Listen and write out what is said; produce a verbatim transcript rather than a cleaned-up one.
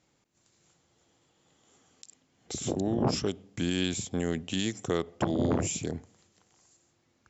слушать песню дико тусим